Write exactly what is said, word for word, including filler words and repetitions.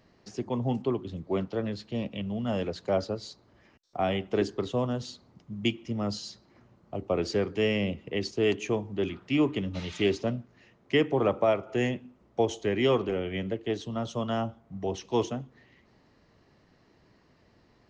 este conjunto lo que se encuentran es que en una de las casas hay tres personas víctimas, al parecer, de este hecho delictivo, quienes manifiestan que por la parte posterior de la vivienda, que es una zona boscosa,